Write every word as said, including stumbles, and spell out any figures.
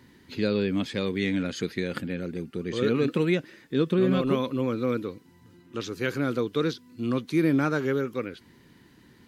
girado demasiado bien en la Sociedad General de Autores. Pues, el otro día... El otro día no, no, no, no, no, no, no. La Sociedad General de Autores no tiene nada que ver con esto.